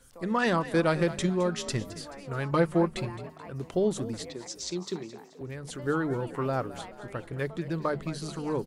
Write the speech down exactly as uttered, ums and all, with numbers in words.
In my outfit, I had two large tins, nine by fourteen, and the poles of these tins, it seemed to me, would answer very well for ladders if I connected them by pieces of rope.